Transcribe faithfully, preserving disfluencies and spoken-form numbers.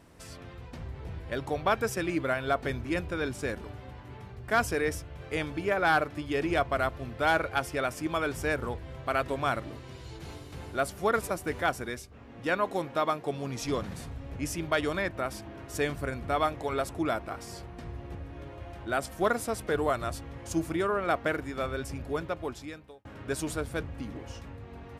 El combate se libra en la pendiente del cerro. Cáceres envía la artillería para apuntar hacia la cima del cerro para tomarlo. Las fuerzas de Cáceres ya no contaban con municiones y sin bayonetas se enfrentaban con las culatas. Las fuerzas peruanas sufrieron la pérdida del cincuenta por ciento de sus efectivos.